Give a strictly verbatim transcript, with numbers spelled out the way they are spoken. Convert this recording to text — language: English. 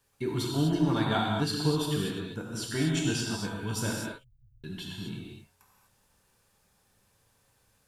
It was only when I got this close to it that the strangeness of it was evident to me.